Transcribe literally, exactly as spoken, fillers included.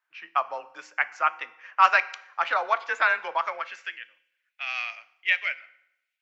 about this exact thing. I was like, I should have watched this and then go back and watch this thing, you know. Uh, yeah, go ahead.